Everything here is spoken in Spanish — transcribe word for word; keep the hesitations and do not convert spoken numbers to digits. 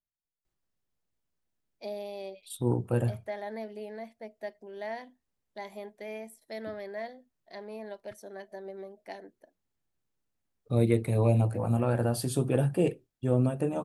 Eh, Súper. Está la neblina espectacular, la gente es fenomenal, a mí en lo personal también me encanta. Oye, qué bueno, qué bueno, la verdad. Si supieras que yo no he tenido